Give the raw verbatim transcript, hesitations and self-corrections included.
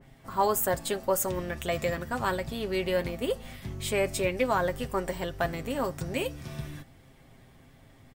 House searching కోసం ఉన్నట్లయితే కనుక వాళ్ళకి ఈ వీడియో అనేది షేర్ చేయండి, వాళ్ళకి కొంత హెల్ప్ అనేది అవుతుంది.